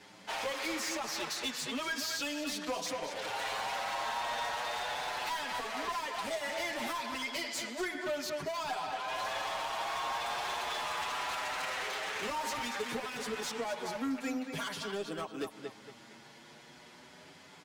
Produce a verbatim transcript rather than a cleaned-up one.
From East Sussex, it's Lewis Sings Gospel. And from right here in Hackney, it's Reaper's Choir. Last week, the choirs were described as moving, passionate, and uplifting.